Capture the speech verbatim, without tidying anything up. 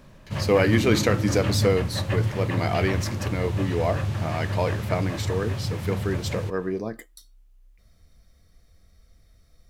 So I usually start these episodes with letting my audience get to know who you are. Uh, I call it your founding story, so feel free to start wherever you like.